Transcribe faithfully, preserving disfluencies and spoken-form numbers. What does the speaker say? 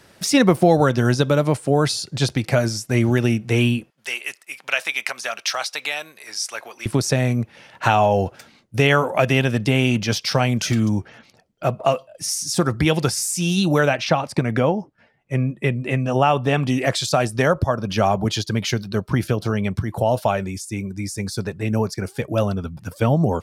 I've seen it before where there is a bit of a force just because they really, they, they, it, it, but I think it comes down to trust again, is like what Leaf was saying, how they're at the end of the day just trying to uh, uh, sort of be able to see where that shot's going to go and, and, and allow them to exercise their part of the job, which is to make sure that they're pre-filtering and pre-qualifying these things, these things so that they know it's going to fit well into the, the film or